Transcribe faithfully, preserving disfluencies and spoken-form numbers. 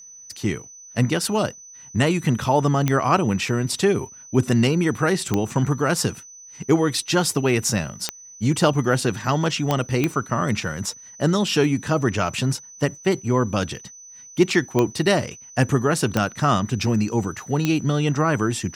Q. And guess what? Now you can call them on your auto insurance too with the Name Your Price tool from Progressive. It works just the way it sounds. You tell Progressive how much you want to pay for car insurance, and they'll show you coverage options that fit your budget. Get your quote today at Progressive dot com to join the over twenty-eight million drivers who